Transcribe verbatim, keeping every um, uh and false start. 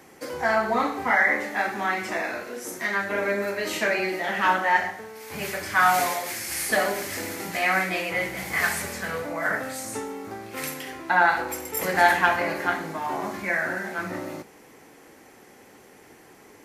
Uh, one part of my toes, and I'm going to remove it, show you that how that paper towel soaked, marinated in acetone works uh, without having a cotton ball here. And I'm